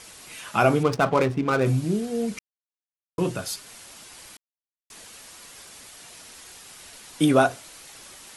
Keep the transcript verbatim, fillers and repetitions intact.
Ahora mismo está por encima de muchas rutas. Y va,